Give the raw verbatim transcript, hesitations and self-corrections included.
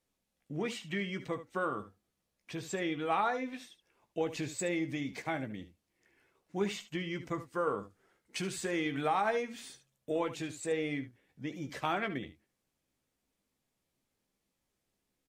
Which do you prefer? To save lives or to save the economy? Which do you prefer? To save lives or to save the economy?